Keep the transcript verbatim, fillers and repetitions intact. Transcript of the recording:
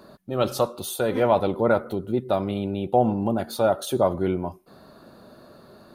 Nimelt sattus see kevadel korjatud vitamiinipomm mõneks ajaks sügavkülma.